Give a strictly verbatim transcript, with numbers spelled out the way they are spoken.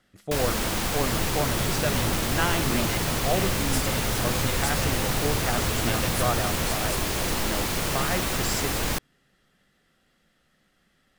Four, four, four minutes, seven, nine minutes. All of these are surpassing the forecasted amount of drawdown by, you know, five to six